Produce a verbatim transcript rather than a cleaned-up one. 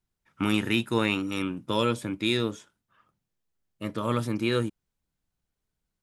muy rico en, en todos los sentidos, en todos los sentidos.